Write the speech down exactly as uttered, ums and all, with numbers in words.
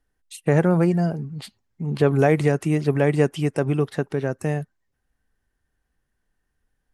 शहर में वही ना, ज- जब लाइट जाती है जब लाइट जाती है तभी लोग छत पे जाते हैं।